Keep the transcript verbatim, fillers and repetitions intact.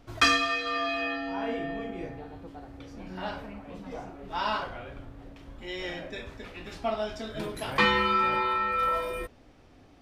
Ahí, muy bien. Va. Que te, te, te espardalcho el, el